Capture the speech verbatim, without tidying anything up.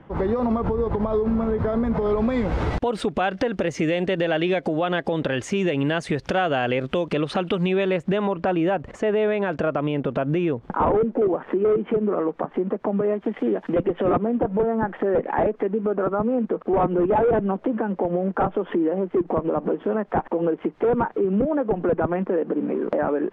Porque yo no me he podido tomar un medicamento de lo mío. Por su parte, el presidente de la Liga Cubana contra el SIDA, Ignacio Estrada, alertó que los altos niveles de mortalidad se deben al tratamiento tardío. Aún Cuba sigue diciendo a los pacientes con V I H SIDA de que solamente pueden acceder a este tipo de tratamiento cuando ya diagnostican como un caso SIDA, es decir, cuando la persona está con el sistema inmune completamente deprimido. A ver,